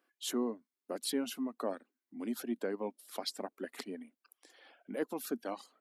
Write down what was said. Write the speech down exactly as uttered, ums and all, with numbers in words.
So, wat sê ons vir mekaar? Moenie vir die duiwel vasdra plek gee nie. En ek wil vandag